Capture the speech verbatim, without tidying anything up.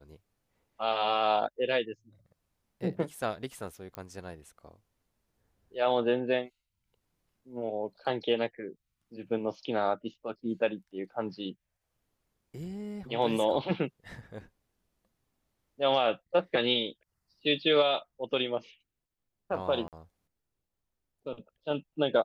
よね。ああ、偉いですね。え、リキさん、リキさんそういう感じじゃないですか？いや、もう全然、もう関係なく、自分の好きなアーティストを聴いたりっていう感じ。えー、日本の。本当ですか？でもまあ、確かに、集中は劣ります。やっぱり、ああそうちゃんと、なんか、